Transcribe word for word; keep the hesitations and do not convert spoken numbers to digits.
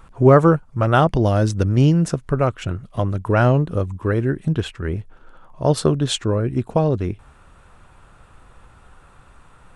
Whoever monopolized the means of production on the ground of greater industry also destroyed equality.